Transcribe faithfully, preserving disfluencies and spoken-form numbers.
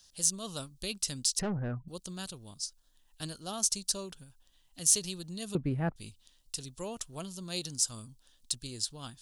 His mother begged him to tell her what the matter was, and at last he told her, and said he would never be happy till he brought one of the maidens home to be his wife.